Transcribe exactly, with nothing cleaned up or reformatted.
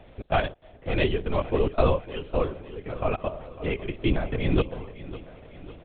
¿sabes? En ellos tenemos el flotador, el sol, el que nos hablaba, eh, Cristina teniendo